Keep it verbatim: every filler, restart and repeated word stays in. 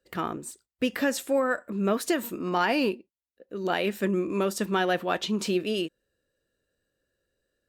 sitcoms. Because for most of my life and most of my life watching T V,